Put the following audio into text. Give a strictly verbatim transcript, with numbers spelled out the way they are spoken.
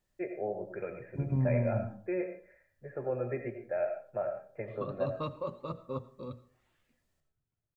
で大袋にする機械があって、でそこの出てきた、まあ、テントウムが